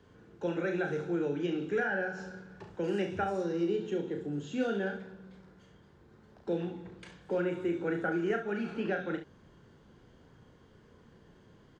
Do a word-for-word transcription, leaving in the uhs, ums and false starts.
con reglas de juego bien claras, con un Estado de Derecho que funciona, con, con, este, con estabilidad política, con